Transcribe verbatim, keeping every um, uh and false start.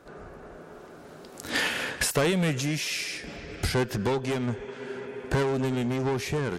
Stajemy dziś przed Bogiem pełnym miłosierdzia.